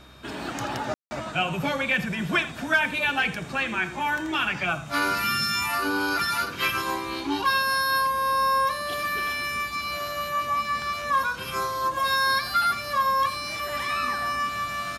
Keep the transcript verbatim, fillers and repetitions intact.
Now, before we get to the whip cracking, I'd like to play my harmonica.